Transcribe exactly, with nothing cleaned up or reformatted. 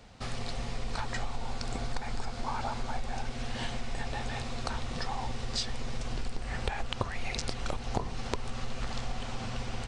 Control, like the bottom like that, and then hit Control G, and that creates a group.